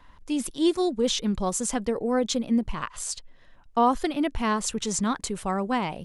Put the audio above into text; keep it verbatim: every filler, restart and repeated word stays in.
These evil wish impulses have their origin in the past, often in a past which is not too far away.